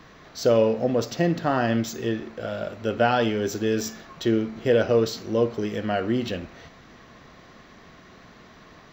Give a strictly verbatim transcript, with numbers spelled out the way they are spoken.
So almost ten times it, uh, the value as it is to hit a host locally in my region.